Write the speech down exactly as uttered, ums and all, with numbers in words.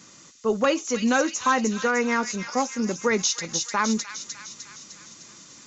but wasted no time in going out and crossing the bridge to the sand.